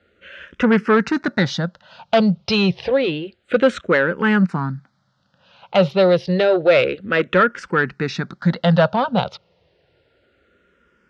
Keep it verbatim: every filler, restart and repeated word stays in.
to refer to the bishop, and D three for the square it lands on. As there was no way my dark-squared bishop could end up on that square.